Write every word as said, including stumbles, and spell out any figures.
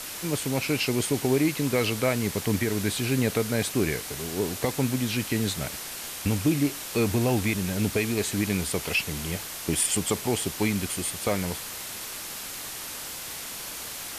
Сумасшедшего высокого рейтинга, ожидания, потом первое достижение – это одна история. Как он будет жить, я не знаю. Но были, была уверенность, ну, появилась уверенность в завтрашнем дне. То есть соцопросы по индексу социального